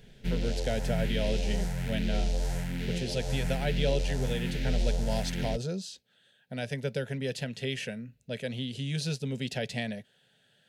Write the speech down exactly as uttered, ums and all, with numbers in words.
Pervert's Guide to Ideology, when uh, which is like the the ideology related to kind of like lost causes. And I think that there can be a temptation, like, and he he uses the movie Titanic